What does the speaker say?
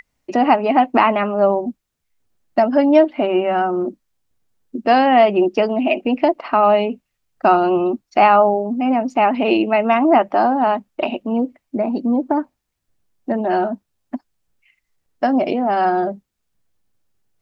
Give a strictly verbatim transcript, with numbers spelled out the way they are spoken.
Tớ tham gia hết ba năm luôn. Năm thứ nhất thì uh, tớ dừng chân hẹn khuyến khích thôi, còn sau mấy năm sau thì may mắn là tớ uh, đạt hạng nhất đạt hạng nhất đó, nên là tớ nghĩ là